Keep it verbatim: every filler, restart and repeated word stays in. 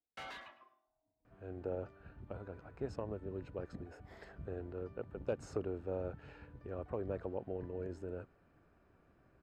And uh, I, I guess I'm the village blacksmith, and uh, but that's sort of, uh, you know, I probably make a lot more noise than a